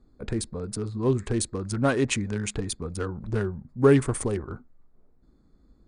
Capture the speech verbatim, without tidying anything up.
Uh, taste buds. Those, those are taste buds. They're not itchy. They're just taste buds. They're they're ready for flavor.